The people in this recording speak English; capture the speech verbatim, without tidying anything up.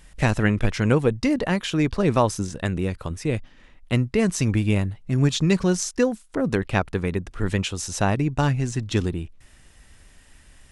Catherine Petronova did actually play valses and the Éconcier, and dancing began, in which Nicholas still further captivated the provincial society by his agility.